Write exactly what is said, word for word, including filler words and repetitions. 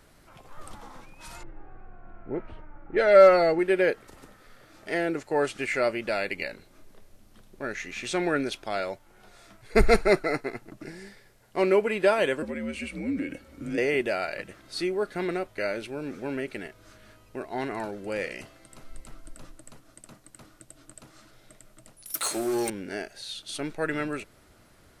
Whoops. Yeah, we did it. And, of course, Deshavi died again. Where is she? She's somewhere in this pile. Oh, nobody died. Everybody was just wounded. They died. See, we're coming up, guys. We're, we're making it. We're on our way. Coolness. Some party members